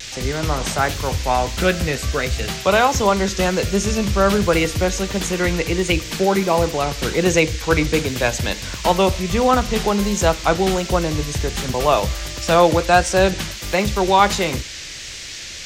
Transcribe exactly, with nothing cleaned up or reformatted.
And even on a side profile, goodness gracious. But I also understand that this isn't for everybody, especially considering that it is a forty dollar blaster. It is a pretty big investment. Although if you do want to pick one of these up, I will link one in the description below. So with that said, thanks for watching.